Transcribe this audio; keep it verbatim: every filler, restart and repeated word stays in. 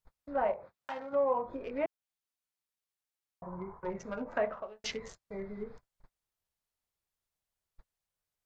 Like I don't know. Okay, maybe replacement psychologist maybe.